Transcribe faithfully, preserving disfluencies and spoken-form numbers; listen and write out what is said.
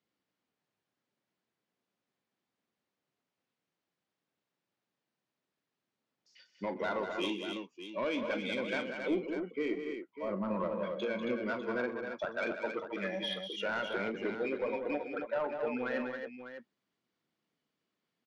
No, claro, sí, claro, sí. No, y también, o sea, uh, que, oh, hermano, la verdad es que me hace ver sacar el foco en eso. O sea, yo como cuando como un mercado, como es